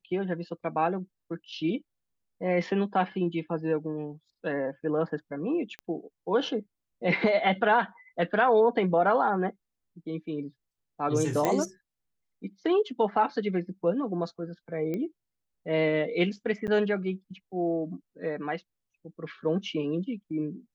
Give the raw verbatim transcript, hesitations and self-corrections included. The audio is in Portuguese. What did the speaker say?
aqui, eu já vi seu trabalho, curti. É, você não tá afim de fazer alguns é, freelancers pra mim? Eu, tipo, oxe, é, é, pra, é pra ontem, bora lá, né? Porque, enfim, eles pagam em dólar. Fez? E sim, tipo, eu faço de vez em quando algumas coisas pra ele. É, eles precisam de alguém que, tipo, é, mais tipo, pro front-end, que